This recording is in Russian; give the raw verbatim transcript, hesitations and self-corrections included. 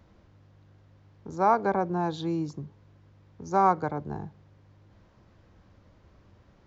загородная жизнь загородная